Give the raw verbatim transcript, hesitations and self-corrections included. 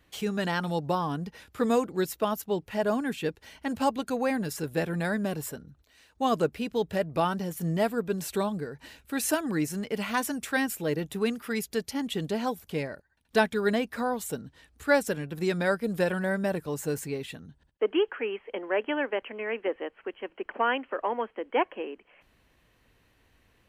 human-animal bond, promote responsible pet ownership, and public awareness of veterinary medicine. While the people-pet bond has never been stronger, for some reason it hasn't translated to increased attention to health care. Doctor Renee Carlson, president of the American Veterinary Medical Association. The decrease in regular veterinary visits, which have declined for almost a decade,